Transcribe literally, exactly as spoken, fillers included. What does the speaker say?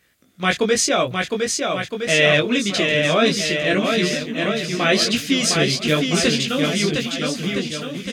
mais comercial, mais comercial, mais comercial. É, O Limite Entre Nós era um filme mais difícil, que muita gente não viu, muita gente não viu.